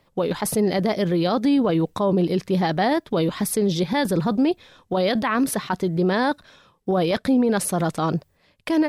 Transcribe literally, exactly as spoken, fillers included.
ويحسن الأداء الرياضي ويقاوم الالتهابات ويحسن الجهاز الهضمي ويدعم صحة الدماغ ويقي من السرطان. كان